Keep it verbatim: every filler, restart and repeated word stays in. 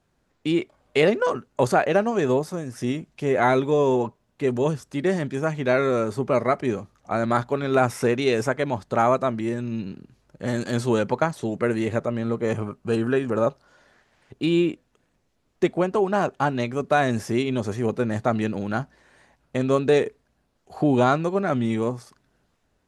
Y era, ino- o sea, era novedoso en sí que algo que vos tires empieza a girar súper rápido. Además con la serie esa que mostraba también en, en su época, súper vieja también lo que es Beyblade, ¿verdad? Y te cuento una anécdota en sí, y no sé si vos tenés también una, en donde jugando con amigos.